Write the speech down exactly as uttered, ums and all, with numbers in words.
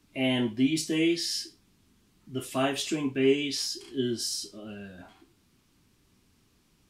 And these days, the five-string bass is uh,